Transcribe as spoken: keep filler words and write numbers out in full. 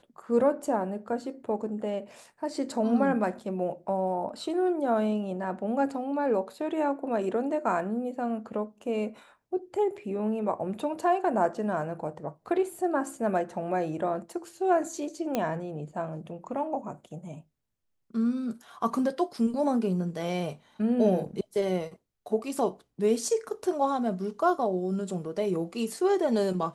그렇지 않을까 싶어. 근데 사실 정말 응, 막 이렇게 뭐, 어, 신혼여행이나 뭔가 정말 럭셔리하고 막 이런 데가 아닌 이상은 그렇게 호텔 비용이 막 엄청 차이가 나지는 않을 것 같아. 막 크리스마스나 막 정말 이런 특수한 시즌이 아닌 이상은 좀 그런 것 같긴 해. 음, 아, 근데 또 궁금한 게 있는데, 어, 음. 이제 거기서 외식 같은 거 하면 물가가 어느 정도 돼? 여기 스웨덴은 막